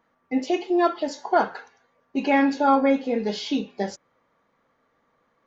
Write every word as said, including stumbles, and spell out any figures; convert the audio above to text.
and taking up his crook, began to awaken the sheep that